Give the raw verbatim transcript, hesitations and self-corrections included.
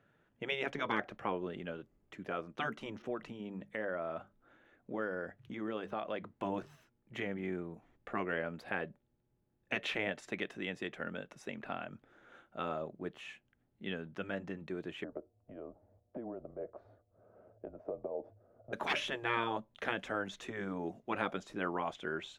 I mean, you have to go back to probably, you know, the two thousand thirteen fourteen era where you really thought like both J M U programs had a chance to get to the N C double A tournament at the same time, uh, which, you know, the men didn't do it this year, but, you know, they were in the mix in the Sun Belt. The question now kind of turns to what happens to their rosters.